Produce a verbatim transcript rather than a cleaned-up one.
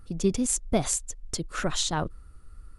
He did his best to crush out